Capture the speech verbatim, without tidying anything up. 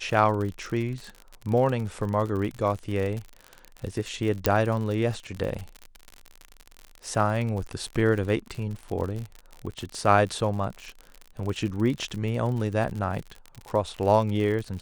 showery trees, mourning for Marguerite Gauthier as if she had died only yesterday, sighing with the spirit of eighteen forty, which had sighed so much, and which had reached me only that night, across long years and